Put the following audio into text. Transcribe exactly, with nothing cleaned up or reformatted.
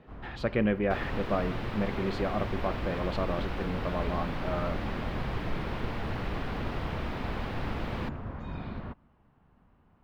säkeneviä jotain merkillisiä artefakteja, joilla saadaan sitten niin tavallaan ää,